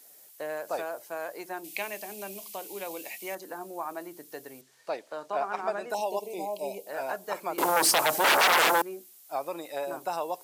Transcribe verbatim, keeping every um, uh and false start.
طيب. فإذا كانت عندنا النقطة الأولى والاحتياج الأهم هو عملية التدريب. طيب طبعا أحمد عملية انتهى وقتي. أدت أحمد الصحفيين أعذرني نعم. انتهى وقت